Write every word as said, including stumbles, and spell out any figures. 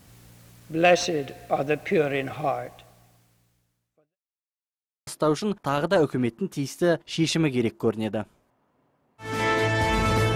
Blessed are the pure in heart. Үшін тағы да үкіметтің тиісті шешімі керек көрінеді.